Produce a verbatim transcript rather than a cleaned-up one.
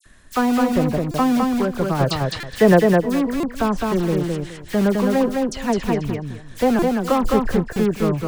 Find open the finest work of art, then a, then a Greek bas relief, then a great Titian, then a Gothic cathedral,